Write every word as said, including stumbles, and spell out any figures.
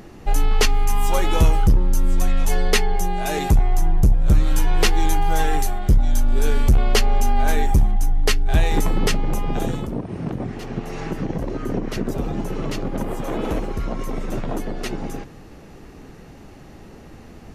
Fuego. Hey, I'm getting paid. Yeah. Hey, hey, hey. Fuego.